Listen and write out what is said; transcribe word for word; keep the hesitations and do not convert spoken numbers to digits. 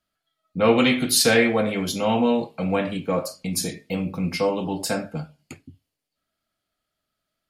Nobody could say when he was normal and when he got into uncontrollable temper.